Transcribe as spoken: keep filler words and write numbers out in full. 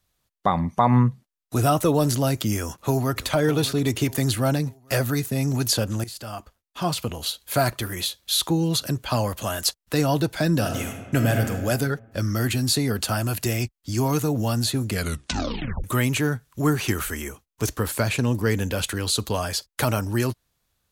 Pam, pam. Without the ones like you, who work tirelessly to keep things running, everything would suddenly stop. Hospitals, factories, schools, and power plants, they all depend on you. No matter the weather, emergency, or time of day, you're the ones who get it. Grainger, we're here for you. With professional-grade industrial supplies, count on real...